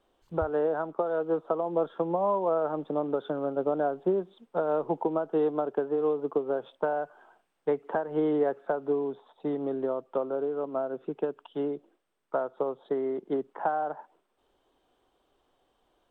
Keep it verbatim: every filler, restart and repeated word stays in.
بله همکار عزیز، سلام بر شما و همچنان بر شنوندگان عزیز. حکومت مرکزی روز گذشته یک طرح صد و سی میلیارد دلاری را معرفی کرد که بر اساس این طرح